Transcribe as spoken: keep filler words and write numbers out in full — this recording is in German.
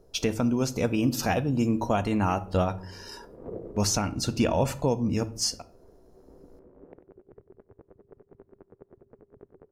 Stefan, du hast erwähnt, Freiwilligenkoordinator. Was sind denn so die Aufgaben? Ihr habt